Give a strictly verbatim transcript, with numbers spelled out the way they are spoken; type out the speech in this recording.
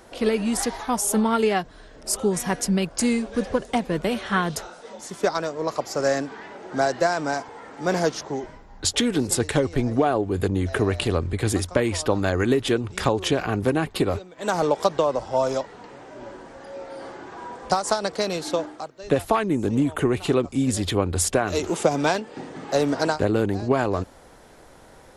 Killer used across Somalia. Schools had to make do with whatever they had. Students are coping well with the new curriculum because it's based on their religion, culture and vernacular. They're finding the new curriculum easy to understand. They're learning well and